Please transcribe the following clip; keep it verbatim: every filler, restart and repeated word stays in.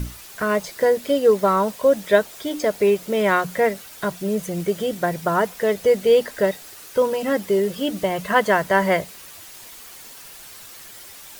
आजकल के युवाओं को ड्रग की चपेट में आकर अपनी जिंदगी बर्बाद करते देखकर तो मेरा दिल ही बैठा जाता है।